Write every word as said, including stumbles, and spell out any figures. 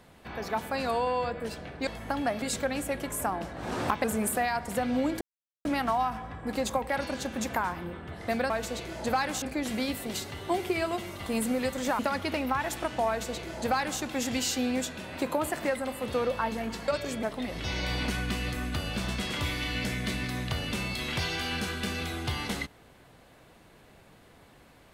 gafanhotos e também bichos que eu nem sei o que, que são. A pele dos insetos é muito menor do que de qualquer outro tipo de carne. Lembrando de vários tipos de bifes, um quilo, quinze mililitros de água. Então aqui tem várias propostas de vários tipos de bichinhos que com certeza no futuro a gente e outros vai comer.